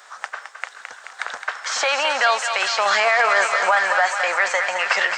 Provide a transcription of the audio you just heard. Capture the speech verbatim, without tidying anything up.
Shaving Bill's facial hair was one of the best favors I think it could have